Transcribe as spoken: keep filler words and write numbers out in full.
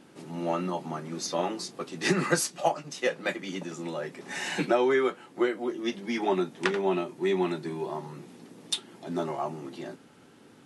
one of my new songs, but he didn't respond yet. Maybe he doesn't like it. No, we were we we we want to we want to we want to do um another album again.